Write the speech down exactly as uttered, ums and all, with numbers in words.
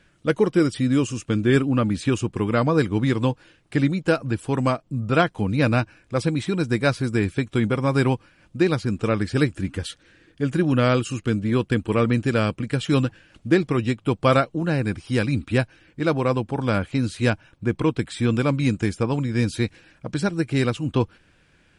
La Corte decidió suspender un ambicioso programa del gobierno que limita de forma draconiana las emisiones de gases de efecto invernadero de las centrales eléctricas. El tribunal suspendió temporalmente la aplicación del proyecto para una energía limpia elaborado por la Agencia de Protección del Ambiente estadounidense, a pesar de que el asunto